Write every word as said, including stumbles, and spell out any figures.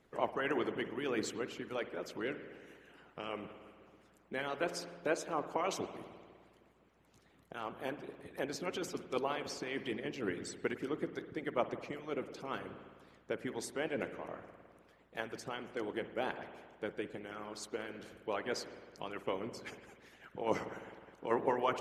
operator with a big relay switch. You'd be like, that's weird. Um, now, that's, that's how cars will be. Um, and, and it's not just the, the lives saved in injuries, but if you look at the, think about the cumulative time that people spend in a car and the time that they will get back, that they can now spend, well, I guess, on their phones or, or, or watching